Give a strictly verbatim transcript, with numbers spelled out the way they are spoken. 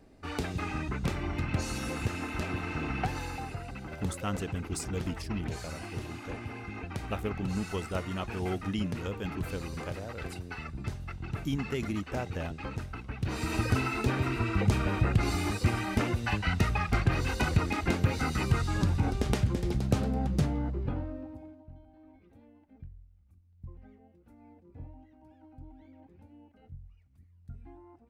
Circumstanțe pentru slăbiciunile caracterului tău, la fel cum nu poți da vina pe o oglindă pentru felul în care arăți. Integritatea